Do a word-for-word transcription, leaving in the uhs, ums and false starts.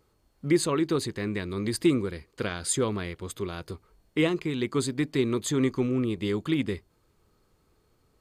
Di solito si tende a non distinguere tra assioma e postulato, e anche le cosiddette nozioni comuni di Euclide.